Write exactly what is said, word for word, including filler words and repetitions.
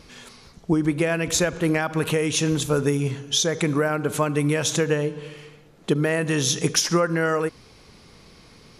We began accepting applications for the second round of funding yesterday. Demand is extraordinarily